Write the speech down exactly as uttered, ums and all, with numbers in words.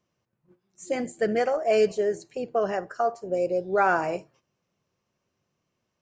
Since the Middle Ages people have cultivated rye.